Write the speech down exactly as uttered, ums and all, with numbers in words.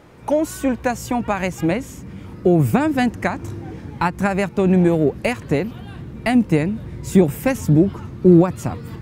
consultation par S M S au vingt vingt-quatre à travers ton numéro R T L, M T N, sur Facebook ou WhatsApp.